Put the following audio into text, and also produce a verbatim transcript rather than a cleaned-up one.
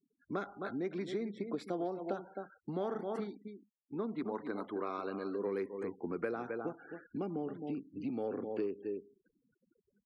ma, ma negligenti questa volta, morti non di morte naturale nel loro letto come Belacqua, ma morti di morte